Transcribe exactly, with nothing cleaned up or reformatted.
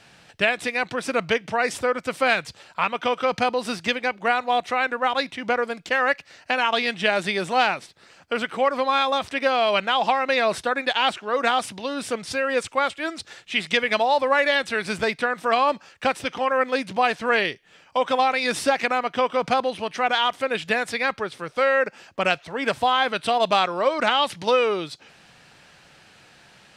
Dancing Empress at a big price, third at the fence. I'm a Cocoa Pebbles is giving up ground while trying to rally. Two better than Carrick, and Ali and Jazzy is last. There's a quarter of a mile left to go, and now Jaramillo starting to ask Roadhouse Blues some serious questions. She's giving them all the right answers as they turn for home. Cuts the corner and leads by three. Okalani is second. I'm a Cocoa Pebbles will try to outfinish Dancing Empress for third, but at three to five, it's all about Roadhouse Blues.